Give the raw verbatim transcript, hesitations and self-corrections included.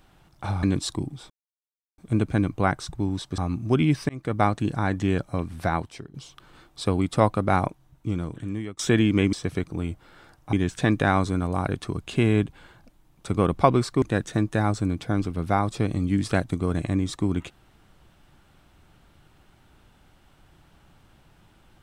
uh, independent schools, independent black schools. Um, what do you think about the idea of vouchers? So we talk about, you know, in New York City, maybe specifically, uh, there's ten thousand dollars allotted to a kid to go to public school. That ten thousand dollars in terms of a voucher and use that to go to any school to